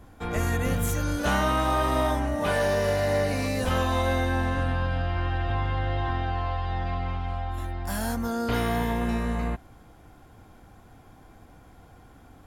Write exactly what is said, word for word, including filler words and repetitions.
And it's a long way home. I'm alone.